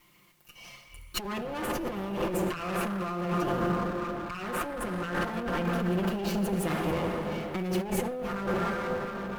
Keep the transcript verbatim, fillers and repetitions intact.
Joining us today is Allison Waller-Dean. Allison is a marketing and communications executive and has recently held